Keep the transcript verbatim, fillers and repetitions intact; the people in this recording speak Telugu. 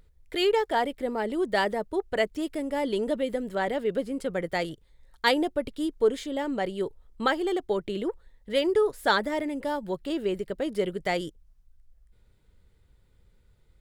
క్రీడా కార్యక్రమాలు దాదాపు ప్రత్యేకంగా లింగభేదం ద్వారా విభజించబడతాయి, అయినప్పటికీ పురుషుల మరియు మహిళల పోటీలు రెండూ సాధారణంగా ఒకే వేదికపై జరుగుతాయి.